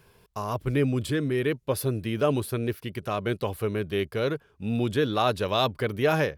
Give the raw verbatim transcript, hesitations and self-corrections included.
آپ نے مجھے میرے پسندیدہ مصنف کی کتابیں تحفے میں دے کر مجھے لاجواب کر دیا ہے!